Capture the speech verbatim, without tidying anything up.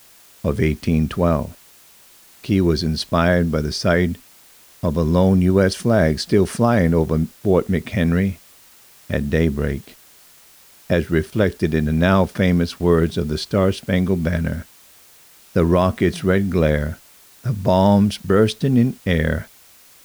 of eighteen twelve. Key was inspired by the sight of a lone U S flag still flying over Fort McHenry at daybreak, as reflected in the now famous words of the Star-Spangled Banner. The rocket's red glare, the bombs bursting in air,